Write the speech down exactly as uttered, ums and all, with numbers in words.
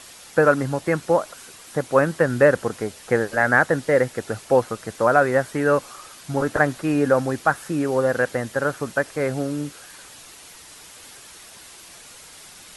pero al mismo tiempo se puede entender, porque que de la nada te enteres que tu esposo, que toda la vida ha sido muy tranquilo, muy pasivo, de repente resulta que es un